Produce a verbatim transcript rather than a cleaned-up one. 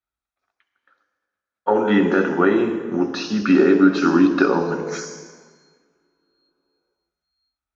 Only in that way would he be able to read the omens.